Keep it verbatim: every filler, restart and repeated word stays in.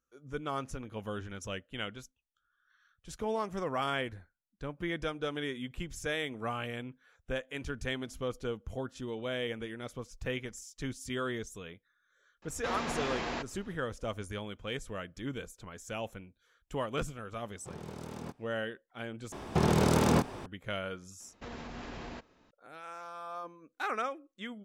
the non-cynical version is like, you know, just just go along for the ride. Don't be a dumb, dumb idiot. You keep saying, Ryan, that entertainment's supposed to port you away and that you're not supposed to take it too seriously. But see, honestly, like, the superhero stuff is the only place where I do this to myself and to our listeners, obviously, where I am just because, um, I don't know. You